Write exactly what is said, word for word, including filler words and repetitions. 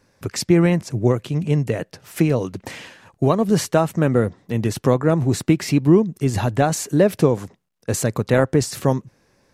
experience working in that field. One of the staff members in this program who speaks Hebrew is Hadas Levtov, a psychotherapist from